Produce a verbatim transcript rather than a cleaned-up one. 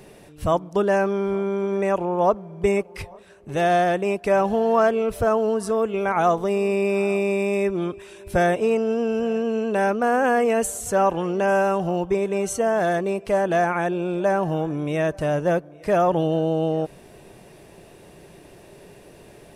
فضلا من ربك ذلك هو الفوز العظيم فإنما يسرناه بلسانك لعلهم يتذكرون